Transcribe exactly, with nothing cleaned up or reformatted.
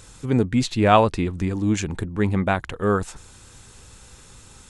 Even the bestiality of the illusion could bring him back to Earth.